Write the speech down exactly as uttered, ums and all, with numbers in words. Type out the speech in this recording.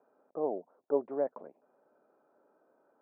Go, go directly.